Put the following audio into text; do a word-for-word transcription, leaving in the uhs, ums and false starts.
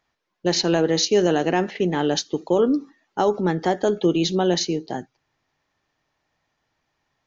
La celebració de la gran final a Estocolm ha augmentat el turisme a la ciutat.